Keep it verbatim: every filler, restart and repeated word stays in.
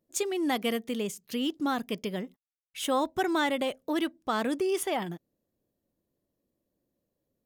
ചിമിൻ നഗരത്തിലെ സ്ട്രീറ്റ് മാർക്കറ്റുകൾ ഷോപ്പർമാരുടെ ഒരു പറുദീസയാണ്.